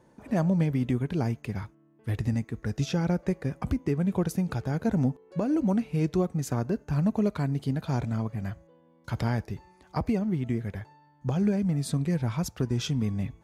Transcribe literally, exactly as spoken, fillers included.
යමු මේ වීඩියෝ එකට ලයික් එකක්. වැඩි දෙනෙක්ගේ ප්‍රතිචාරات එක්ක අපි දෙවැනි කොටසෙන් කතා කරමු බල්ලෝ මොන හේතුවක් නිසාද තනකොළ කන්නේ කියන කාරණාව ගැන. කතා ඇති. අපි යම් වීඩියෝ එකට. බල්ලෝ ඇයි මිනිස්සුන්ගේ රහස් ප්‍රදේශෙින් ඉන්නේ?